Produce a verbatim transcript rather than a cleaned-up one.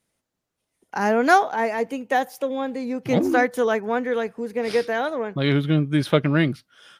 I don't know. I, I think that's the one that you can start to like wonder like who's gonna get the other one. Like who's gonna get these fucking rings?